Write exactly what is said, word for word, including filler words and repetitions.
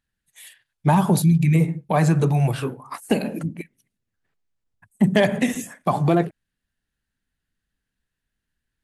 معايا خمسمية جنيه وعايز ابدا بهم مشروع. واخد بالك.